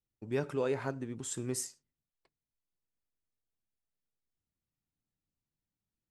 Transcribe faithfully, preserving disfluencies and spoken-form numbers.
وبياكلوا اي حد بيبص لميسي.